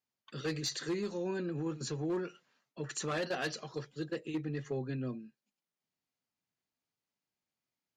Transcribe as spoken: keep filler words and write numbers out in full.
Registrierungen wurden sowohl auf zweiter als auch auf dritter Ebene vorgenommen.